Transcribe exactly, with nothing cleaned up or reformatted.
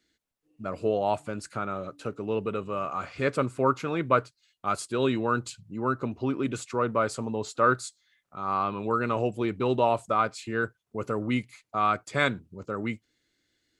that whole offense kind of took a little bit of a, a hit, unfortunately, but uh, still you weren't, you weren't completely destroyed by some of those starts. Um, and we're going to hopefully build off that here with our week uh, ten, with our week